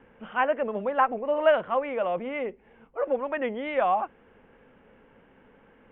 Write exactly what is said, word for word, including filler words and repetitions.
สุดท้ายแล้วเกิดผมไม่รักผมก็ต้องเลิกกับเขาอีกเหรอพี่แล้วผมต้องเป็นอย่างนี้เหรอ